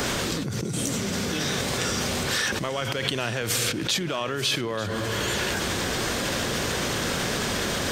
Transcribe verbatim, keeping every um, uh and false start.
My wife Becky and I have two daughters who are